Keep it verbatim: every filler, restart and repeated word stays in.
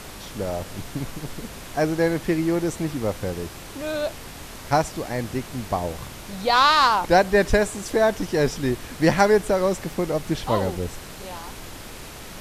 schlafen. Also deine Periode ist nicht überfällig. Nö. Hast du einen dicken Bauch? Ja. Dann der Test ist fertig, Ashley. Wir haben jetzt herausgefunden, ob du schwanger oh. bist.